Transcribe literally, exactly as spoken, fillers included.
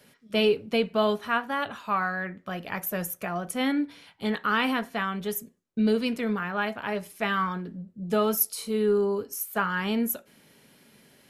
They they both have that hard like exoskeleton, and I have found just moving through my life, I've found those two signs